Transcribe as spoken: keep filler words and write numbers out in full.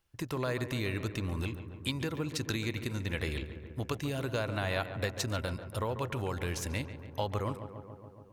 ആയിരത്തി തൊള്ളായിരത്തി എഴുപത്തി മൂന്നിൽ ഇന്റർവെൽ ചിത്രീകരിക്കുന്നതിനിടയിൽ മുപ്പത്തിയാറുകാരനായ ഡച്ച് നടൻ റോബർട്ട് വോൾഡേഴ്സിനെ ഓബറോൺ